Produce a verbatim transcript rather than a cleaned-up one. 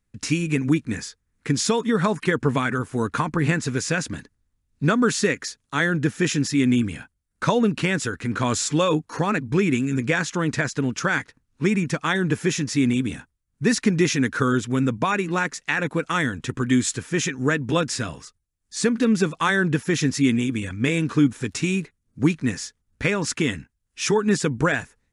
fatigue, and weakness. Consult your healthcare provider for a comprehensive assessment. Number six. Iron deficiency anemia. Colon cancer can cause slow, chronic bleeding in the gastrointestinal tract, leading to iron deficiency anemia. This condition occurs when the body lacks adequate iron to produce sufficient red blood cells. Symptoms of iron deficiency anemia may include fatigue, weakness, pale skin, shortness of breath,